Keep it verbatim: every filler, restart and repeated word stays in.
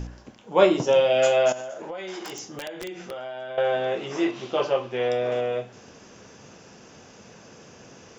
Why is uh why is Maldives uh is it because of the